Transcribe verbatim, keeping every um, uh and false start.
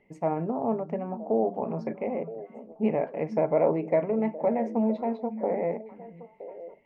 Pensaban, no, no tenemos cupo, no sé qué. Mira, o sea, para ubicarle una escuela a ese muchacho fue,